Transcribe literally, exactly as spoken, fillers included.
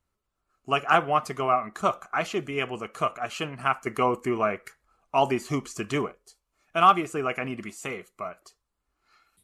like, I want to go out and cook. I should be able to cook. I shouldn't have to go through, like, all these hoops to do it. And obviously, like, I need to be safe, but